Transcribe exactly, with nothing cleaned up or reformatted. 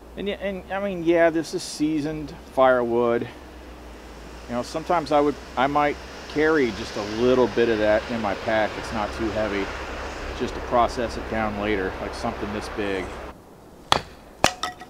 And, and I mean, yeah, this is seasoned firewood. You know, sometimes I would, I might carry just a little bit of that in my pack. It's not too heavy, just to process it down later, like something this big.